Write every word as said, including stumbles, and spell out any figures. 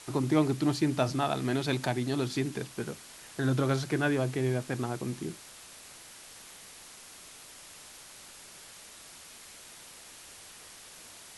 contigo, aunque tú no sientas nada, al menos el cariño lo sientes, pero en el otro caso es que nadie va a querer hacer nada contigo.